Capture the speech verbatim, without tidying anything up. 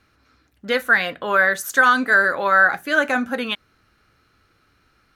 different or stronger, or I feel like I'm putting in